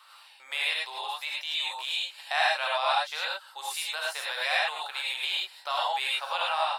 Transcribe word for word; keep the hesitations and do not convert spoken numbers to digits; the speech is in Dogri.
मेरे दोस्त दी धी होगी, ऐ रवाज उसी दस्से बगैर नौकरी मिली तां बेखबर रहा।